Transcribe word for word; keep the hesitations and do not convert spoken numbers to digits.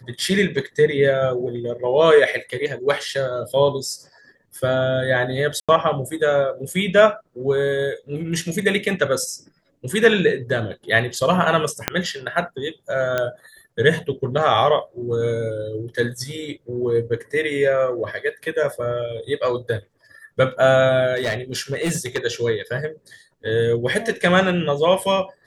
بتشيل البكتيريا والروائح الكريهه الوحشه خالص. فيعني هي بصراحه مفيده مفيده ومش مفيده ليك انت بس، مفيده للي قدامك. يعني بصراحه انا ما استحملش ان حد يبقى ريحته كلها عرق و- وتلزيق وبكتيريا وحاجات كده فيبقى قدامي، ببقى يعني مش مئز كده شويه، فاهم؟ آه، وحته كمان النظافه،